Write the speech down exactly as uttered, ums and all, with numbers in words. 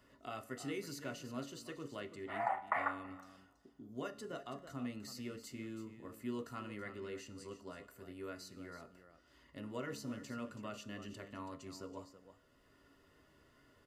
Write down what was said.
Uh, for today's discussion, let's just stick with light duty. Um, what do the upcoming C O two or fuel economy regulations look like for the U S and Europe? And what are some internal combustion engine technologies that will